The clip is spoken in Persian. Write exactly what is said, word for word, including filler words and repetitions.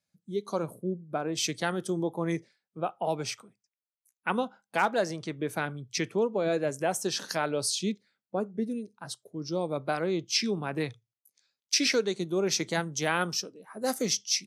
یک کار خوب برای شکمتون بکنید و آبش کنید. اما قبل از اینکه بفهمید چطور باید از دستش خلاص شید، باید بدونید از کجا و برای چی اومده. چی شده که دور شکم جمع شده؟ هدفش چیه؟